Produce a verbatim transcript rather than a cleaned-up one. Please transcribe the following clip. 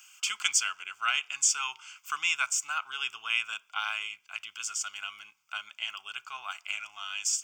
too conservative, right? And so for me, that's not really the way that I, I do business. I mean, I'm an, I'm analytical. I analyze